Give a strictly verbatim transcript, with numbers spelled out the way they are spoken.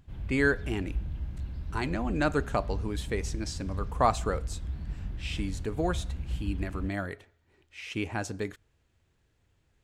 Dear Annie, I know another couple who is facing a similar crossroads. She's divorced, he never married. She has a big